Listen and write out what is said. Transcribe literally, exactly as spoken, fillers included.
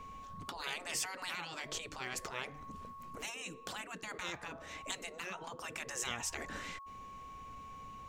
Clang, they certainly had all their key players playing. They played with their backup and did not look like a disaster.